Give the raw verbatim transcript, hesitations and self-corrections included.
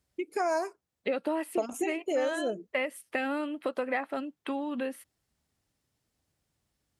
Ficar, Eu tô assim, com certeza. treinando, testando, fotografando tudo, assim.